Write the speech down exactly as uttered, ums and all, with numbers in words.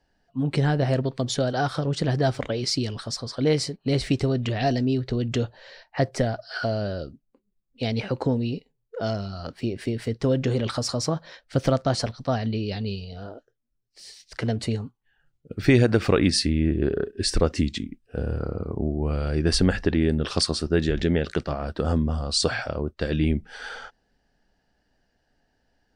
ممكن هذا هيربطنا بسؤال آخر، وش الأهداف الرئيسية للخصخصة؟ ليش ليش في توجه عالمي وتوجه حتى آه يعني حكومي آه في في في التوجه إلى الخصخصة في ثلاثة عشر قطاع اللي يعني آه تكلمت فيهم؟ في هدف رئيسي استراتيجي، آه وإذا سمحت لي أن الخصخصة تجعل جميع القطاعات وأهمها الصحة والتعليم